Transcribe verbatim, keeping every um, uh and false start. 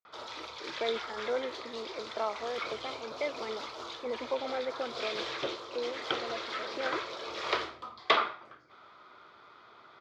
revisando el, el, el trabajo de otros agentes, bueno, tienes un poco más de control tú sobre la situación.